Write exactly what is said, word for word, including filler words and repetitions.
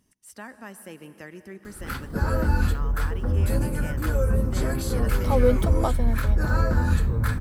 Start by saving thirty-three percent with all body care and candles. 다 왼쪽 빠지는 중이다.